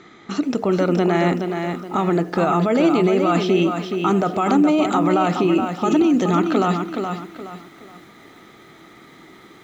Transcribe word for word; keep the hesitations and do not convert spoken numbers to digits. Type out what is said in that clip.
நகர்ந்து கொண்டிருந்தன. அவனுக்கு அவளே நினைவாகி அந்த படமே அவளாகி பதினைந்து நாட்களாக